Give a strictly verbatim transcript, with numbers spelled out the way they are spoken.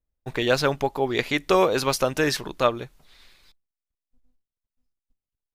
Aunque ya sea un poco viejito, es bastante disfrutable.